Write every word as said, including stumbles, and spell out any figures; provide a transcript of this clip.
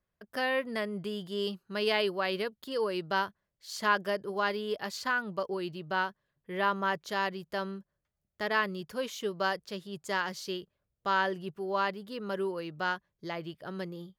ꯃꯀꯔꯅꯟꯗꯤꯒꯤ ꯃꯌꯥꯏꯋꯥꯏꯔꯞꯀꯤ ꯑꯣꯏꯕ ꯁꯥꯒꯠ ꯋꯥꯔꯤ ꯑꯁꯥꯡꯕ ꯑꯣꯏꯔꯤꯕ ꯔꯥꯃꯥꯆꯔꯤꯇꯝ ꯇꯔꯥꯅꯤꯊꯣꯢ ꯁꯨꯕ ꯆꯍꯤꯆꯥ ꯑꯁꯤ ꯄꯥꯜꯒꯤ ꯄꯨꯋꯥꯔꯤꯒꯤ ꯃꯔꯨꯑꯣꯏꯕ ꯂꯥꯏꯔꯤꯛ ꯑꯃꯅꯤ꯫